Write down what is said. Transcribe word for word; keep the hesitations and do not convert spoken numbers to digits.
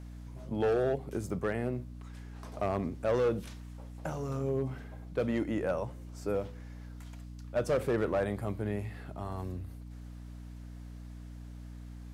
Lowell is the brand. Um, L O W E L. So that's our favorite lighting company. Um,